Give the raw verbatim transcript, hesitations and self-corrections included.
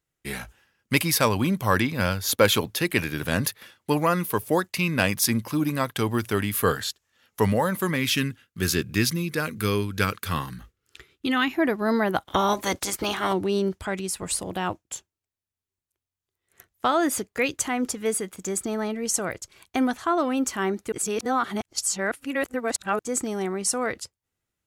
Yeah. Mickey's Halloween Party, a special ticketed event, will run for fourteen nights, including October thirty-first. For more information, visit disney dot go dot com. You know, I heard a rumor that all the Disney Halloween parties were sold out. Fall is a great time to visit the Disneyland Resort, and with Halloween time, through the Disneyland Resort.